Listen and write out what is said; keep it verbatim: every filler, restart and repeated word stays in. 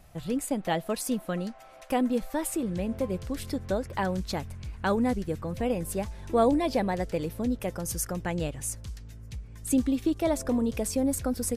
RingCentral for Symphony cambie fácilmente de push-to-talk a un chat, a una videoconferencia o a una llamada telefónica con sus compañeros. Simplifique las comunicaciones con sus